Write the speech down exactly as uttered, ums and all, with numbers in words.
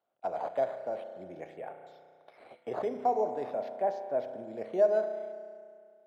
a las castas privilegiadas. E en favor desas castas privilegiadas